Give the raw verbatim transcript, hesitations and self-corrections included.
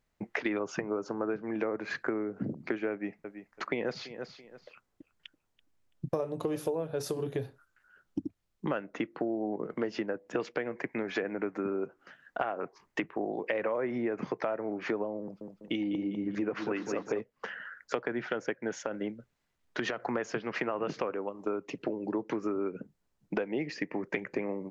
incrível, sem gozo, uma das melhores que, que eu já vi. Tu conheces? Ah, nunca ouvi falar, é sobre o quê? Mano, tipo, imagina, eles pegam tipo no género de ah, tipo, herói a derrotar o vilão e vida feliz, ok? Só que a diferença é que nesse anime tu já começas no final da história, onde tipo um grupo de, de amigos, tipo, tem que ter um,